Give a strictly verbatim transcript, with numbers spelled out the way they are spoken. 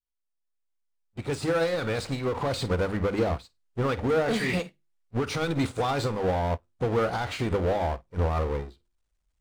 Because here I am asking you a question with everybody else. You know, like we're actually, we're trying to be flies on the wall, but we're actually the wall in a lot of ways.